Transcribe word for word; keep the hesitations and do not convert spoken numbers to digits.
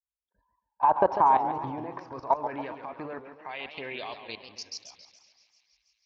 At the time, Unix was already a popular proprietary operating system.